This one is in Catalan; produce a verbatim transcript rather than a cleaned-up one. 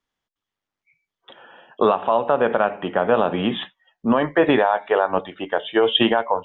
La falta de pràctica de l'avís no impedirà que la notificació siga constant.